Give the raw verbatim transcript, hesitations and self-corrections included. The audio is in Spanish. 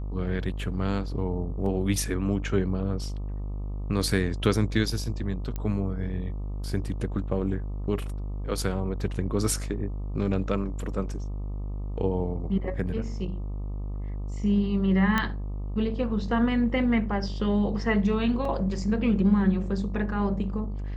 pude haber hecho más o, o hice mucho de más. No sé, ¿tú has sentido ese sentimiento como de sentirte culpable por, o sea, meterte en cosas que no eran tan importantes o en Mira que general? sí. Sí, mira, Juli, que justamente me pasó, o sea, yo vengo, yo siento que el último año fue súper caótico